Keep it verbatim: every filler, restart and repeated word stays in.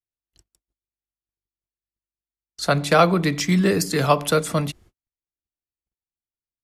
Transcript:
Santiago de Chile ist die Hauptstadt von Chile.